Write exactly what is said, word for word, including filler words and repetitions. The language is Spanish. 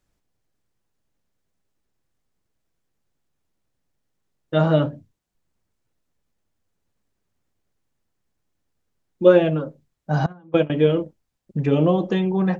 Ajá. Bueno, ajá. Bueno, yo, yo no tengo una